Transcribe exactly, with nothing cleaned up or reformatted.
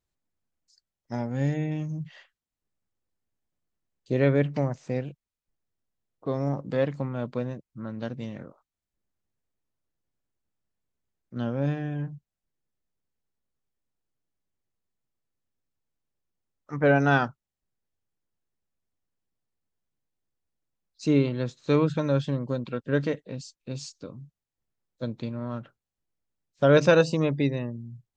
A ver, quiero ver cómo hacer, cómo ver cómo me pueden mandar dinero. A ver, pero nada, sí, lo estoy buscando a ver si lo encuentro. Creo que es esto. Continuar. Tal vez ahora sí me piden.